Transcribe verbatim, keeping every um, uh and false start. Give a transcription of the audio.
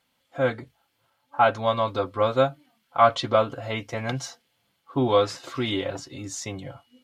Hugh had one older brother, Archibald A. Tennant, who was three years his senior.